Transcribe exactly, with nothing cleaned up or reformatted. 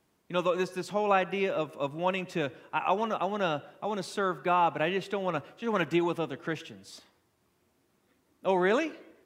You know, this this whole idea of, of wanting to, I want to I want to I want to serve God, but I just don't want to just want to deal with other Christians. Oh, really?